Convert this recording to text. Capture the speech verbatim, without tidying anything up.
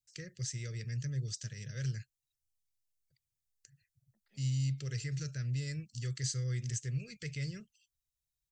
que pues sí, obviamente me gustaría ir a verla. Y por ejemplo también yo que soy desde muy pequeño,